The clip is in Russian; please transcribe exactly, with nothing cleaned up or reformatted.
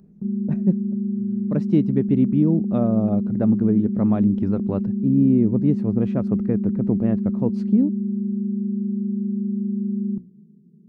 Прости, я тебя перебил, а, когда мы говорили про маленькие зарплаты. И вот если возвращаться вот к, это, к этому понятию как hot skill,